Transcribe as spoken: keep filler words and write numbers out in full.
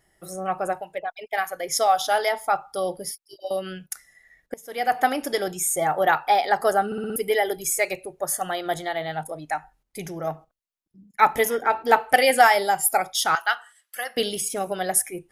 Una cosa completamente nata dai social e ha fatto questo, mh, questo riadattamento dell'Odissea. Ora, è la cosa più fedele all'Odissea che tu possa mai immaginare nella tua vita, ti giuro. Ha preso- ha- l'ha presa e l'ha stracciata, però è bellissimo come l'ha scritta.